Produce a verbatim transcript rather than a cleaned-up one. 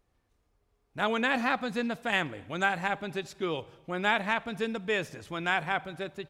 Now, when that happens in the family, when that happens at school, when that happens in the business, when that happens at the